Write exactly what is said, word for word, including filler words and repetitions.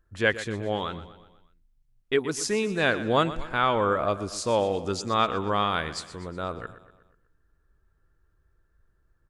Objection one. It would seem that one power of the soul does not arise from another.